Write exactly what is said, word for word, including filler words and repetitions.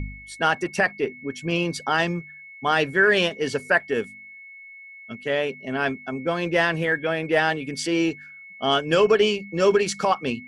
It's not detected, which means I'm, my variant is effective. Okay, and I'm, I'm going down here, going down. You can see uh, nobody, nobody's caught me.